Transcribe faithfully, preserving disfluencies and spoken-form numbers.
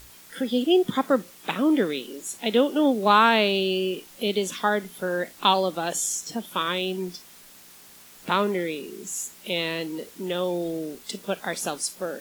creating proper boundaries. I don't know why it is hard for all of us to find boundaries and know to put ourselves first.